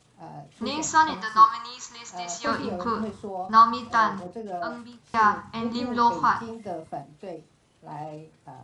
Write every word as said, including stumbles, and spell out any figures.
Names on in the nominees list this year include Naomi Tan, Ng Bee Kia, and Lim Loh Huat.